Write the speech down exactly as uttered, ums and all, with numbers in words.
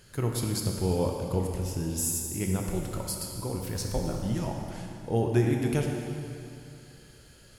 Du kan också lyssna på Golf Precis egna podcast, Golfresepodden. Ja, och det, du kanske...